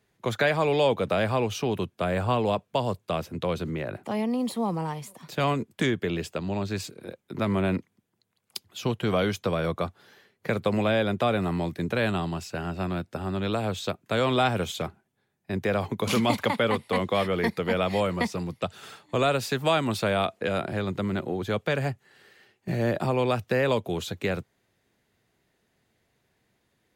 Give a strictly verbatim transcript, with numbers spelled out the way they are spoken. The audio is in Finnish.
Koska ei halua loukata, ei halua suututtaa, ei halua pahoittaa sen toisen mielen. Toi on niin suomalaista. Se on tyypillistä. Mulla on siis tämmöinen suht hyvä ystävä, joka kertoi mulle eilen tarinan. Me oltiin treenaamassa ja hän sanoi, että hän oli lähdössä, tai on lähdössä. En tiedä, onko se matka peruttu, onko avioliitto vielä voimassa, mutta on lähdössä siis vaimonsa ja, ja heillä on tämmöinen uusi perhe. He haluaa lähteä elokuussa kiertämään